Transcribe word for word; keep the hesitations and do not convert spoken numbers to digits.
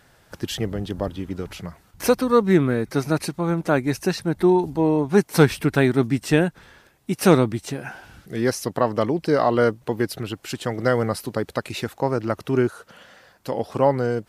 faktycznie będzie bardziej widoczna. Co tu robimy? To znaczy powiem tak, jesteśmy tu, bo wy coś tutaj robicie i co robicie? Jest co prawda luty, ale powiedzmy, że przyciągnęły nas tutaj ptaki siewkowe, dla których to ochrony